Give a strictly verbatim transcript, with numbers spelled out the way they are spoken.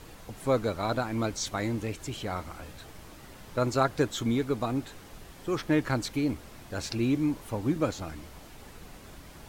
Opfer gerade einmal zweiundsechzig Jahre alt. Dann sagt er zu mir gewandt, so schnell kann's gehen, das Leben vorüber sein.